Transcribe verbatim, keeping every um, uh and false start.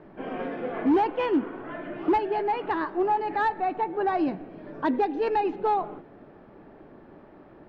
लेकिन मैं ये नहीं कहा, उन्होंने कहा बैठक बुलाई है। अध्यक्ष जी मैं इसको